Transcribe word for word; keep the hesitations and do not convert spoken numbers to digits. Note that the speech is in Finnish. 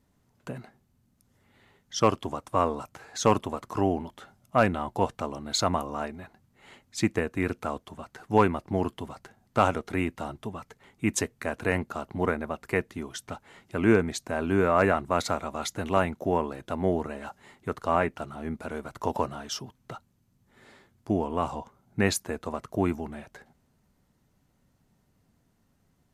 Sortuvat vallat, sortuvat kruunut, aina on kohtalonne samanlainen. Siteet irtautuvat, voimat murtuvat, tahdot riitaantuvat, itsekkäät renkaat murenevat ketjuista ja lyömistään lyö ajan vasara vasten lain kuolleita muureja, jotka aitana ympäröivät kokonaisuutta. Puu on laho, nesteet ovat kuivuneet.